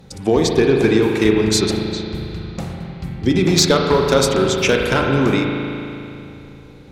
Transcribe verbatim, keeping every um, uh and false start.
Voice Data Video Cabling Systems. V D V Scout Pro testers check continuity